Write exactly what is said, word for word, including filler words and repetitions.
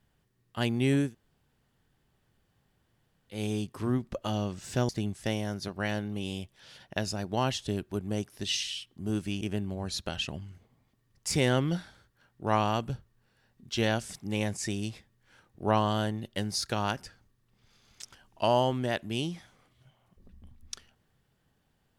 I knew a group of Feldstein fans around me as I watched it would make the sh- movie even more special. Tim, Rob, Jeff, Nancy, Ron, and Scott all met me